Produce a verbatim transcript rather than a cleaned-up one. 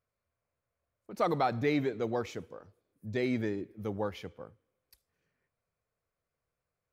We'll talk about David the worshiper. David the worshiper.